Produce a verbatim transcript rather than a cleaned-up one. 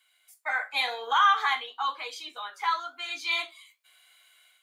Her in-law, honey. Okay, she's on television.